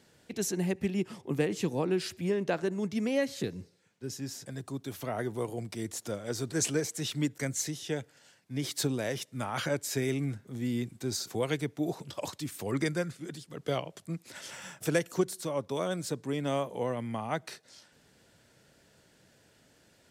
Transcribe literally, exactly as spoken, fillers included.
geht es in Happily und welche Rolle spielen darin nun die Märchen? Das ist eine gute Frage, worum geht es da? Also das lässt sich mit ganz sicher nicht so leicht nacherzählen wie das vorige Buch und auch die folgenden, würde ich mal behaupten. Vielleicht kurz zur Autorin Sabrina Oramag.